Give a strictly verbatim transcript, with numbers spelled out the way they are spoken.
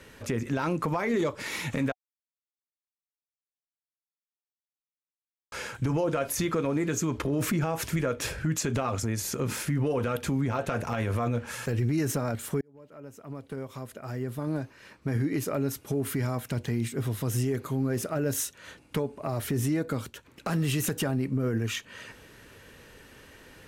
langweilig. Du war das sicher noch nicht so profihaft, wie das heutzutage ist. Wie war das? Wie hat das angefangen? Wie gesagt, früher war alles amateurhaft angefangen. Aber heute ist alles profihaft. Das heißt, über Versicherungen ist alles top versichert. Anders ist das ja nicht möglich.